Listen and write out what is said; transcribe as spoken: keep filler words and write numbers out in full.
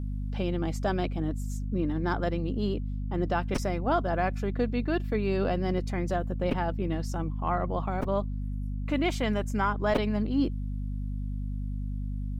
pain in my stomach and it's, you know, not letting me eat. And the doctor's saying, well, that actually could be good for you. And then it turns out that they have, you know, some horrible, horrible condition that's not letting them eat.